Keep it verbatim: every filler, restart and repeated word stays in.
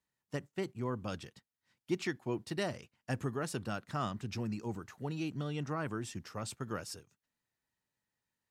that fit your budget. Get your quote today at Progressive dot com to join the over twenty-eight million drivers who trust Progressive.